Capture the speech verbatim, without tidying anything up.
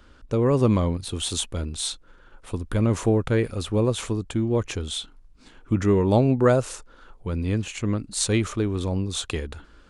There were other moments of suspense, for the pianoforte as well as for the two watchers, who drew a long breath when the instrument safely was on the skid.